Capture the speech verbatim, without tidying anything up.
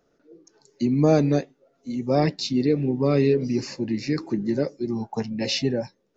Imana ibakire mubayo mbifurije kugira iruhuko ridashira.